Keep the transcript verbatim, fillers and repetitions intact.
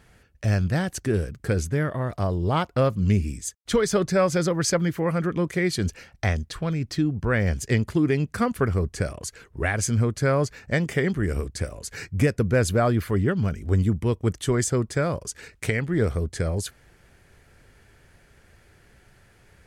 And that's good, because there are a lot of me's. Choice Hotels has over seventy-four hundred locations and twenty-two brands, including Comfort Hotels, Radisson Hotels, and Cambria Hotels. Get the best value for your money when you book with Choice Hotels. Cambria Hotels.